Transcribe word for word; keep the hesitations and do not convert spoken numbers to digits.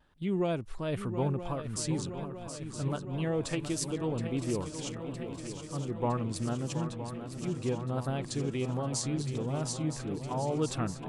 You write a play for Bonaparte and Caesar, and let Nero take his fiddle and beat the orchestra. Under Barnum's management, you'd get enough activity in one season to last you through all eternity.